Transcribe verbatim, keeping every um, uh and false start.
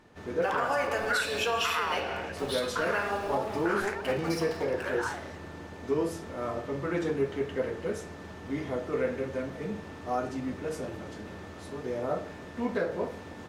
La parole est à Monsieur Georges Fenech. So that's right. For those animated characters, those uh, computer-generated characters, we have to render them in R G B plus alpha channel. So there are two type of